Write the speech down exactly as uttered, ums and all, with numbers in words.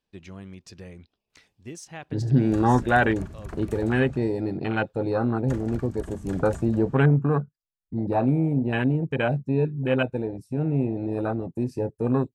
to join me today. This happens to be No, the claro, y, subject of y créeme de que en, en la actualidad no eres el único que se sienta así. Yo, por ejemplo, ya ni, ya ni enterado estoy de, de la televisión ni, ni de las noticias. Todo lo,